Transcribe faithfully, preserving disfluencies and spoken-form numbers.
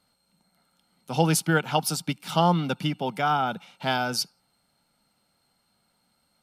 The Holy Spirit helps us become the people God has